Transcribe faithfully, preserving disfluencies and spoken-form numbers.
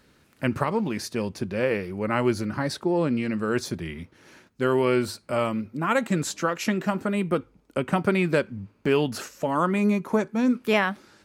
and probably still today, when I was in high school and university, there was um, not a construction company, but a company that builds farming equipment. Yeah.